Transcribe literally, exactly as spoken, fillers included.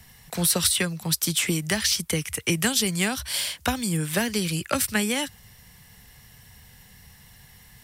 Consortium constitué d'architectes et d'ingénieurs, parmi eux Valérie Hofmeier,